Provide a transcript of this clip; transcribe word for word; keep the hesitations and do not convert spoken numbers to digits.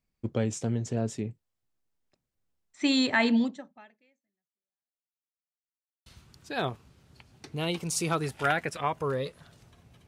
tu país también sea así. Sí, hay muchos parques. So, now you can see how these brackets operate.